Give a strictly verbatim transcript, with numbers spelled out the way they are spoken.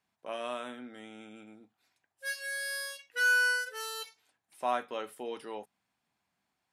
by me. Five blow, four draw.